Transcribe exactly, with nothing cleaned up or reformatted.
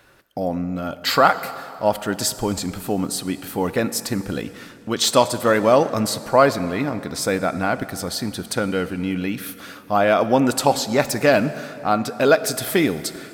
on uh, track after a disappointing performance the week before against Timperley, which started very well, unsurprisingly. I'm going to say that now because I seem to have turned over a new leaf. I uh, won the toss yet again and elected to field.